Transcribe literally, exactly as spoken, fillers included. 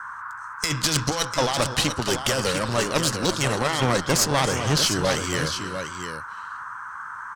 it just brought a lot of people together. And I'm like, I'm just looking around like, that's a lot of history right here.